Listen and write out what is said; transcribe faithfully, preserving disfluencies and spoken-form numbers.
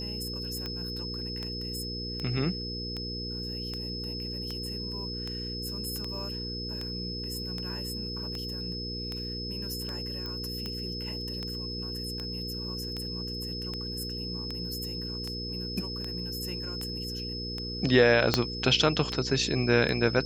Days oder sagen wir auch trockene Kälteis. Mhm. Also ich wenn, denke, wenn ich jetzt irgendwo sonst so war, ähm, ein bisschen am Reisen, habe ich dann minus drei Grad viel, viel kälter empfunden als jetzt bei mir zu Hause. Zermatt hat sehr trockenes Klima, minus zehn Grad. Minu- trockene minus zehn Grad sind nicht so schlimm. Ja, yeah, also da stand doch tatsächlich in der, in der